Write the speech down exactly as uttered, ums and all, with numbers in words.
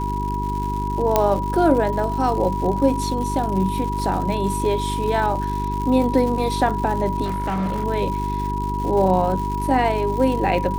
我个人的话，我不会倾向于去找那一些需要面对面上班的地方，因为我在未来的